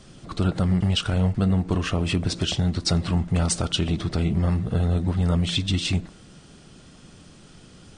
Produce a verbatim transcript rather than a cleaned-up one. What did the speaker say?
które tam mieszkają, będą poruszały się bezpiecznie do centrum miasta, czyli tutaj mam głównie na myśli dzieci.